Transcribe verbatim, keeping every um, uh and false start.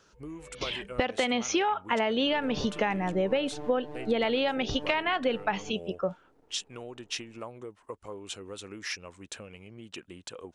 Perteneció a la Liga Mexicana de Béisbol y a la Liga Mexicana del Pacífico. Nor did she longer oppose her resolution of returning immediately to